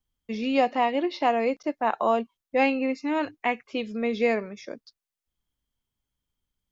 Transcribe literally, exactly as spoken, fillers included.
یا تغییر شرایط فعال یا انگلیسی اون اکتیو مژر میشد.